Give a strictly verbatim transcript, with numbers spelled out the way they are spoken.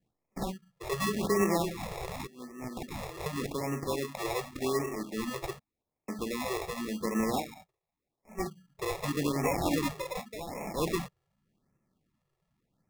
enfermedad